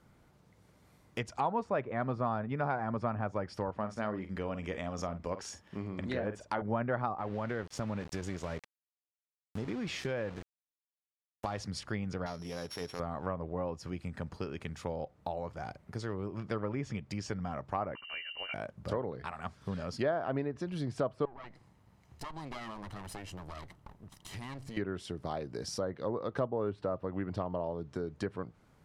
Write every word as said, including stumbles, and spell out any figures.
it's almost like Amazon. You know how Amazon has like storefronts now where you can go in and get Amazon books mm-hmm. and yeah. goods. I wonder how. I wonder if someone at Disney's like, maybe we should buy some screens around the United States, around, around the world, so we can completely control all of that, because they're they're releasing a decent amount of product. Like that, totally. I don't know. Who knows? Yeah, I mean, it's interesting stuff. So like, doubling down on the conversation of like, can theaters survive this? Like a, a couple other stuff. Like we've been talking about all the, the different